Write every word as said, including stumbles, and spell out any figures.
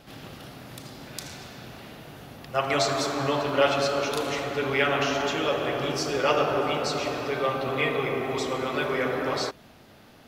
Na wniosek wspólnoty braci z klasztoru świętego Jana Chrzciciela w Legnicy Rada Prowincji świętego Antoniego i błogosławionego Jakuba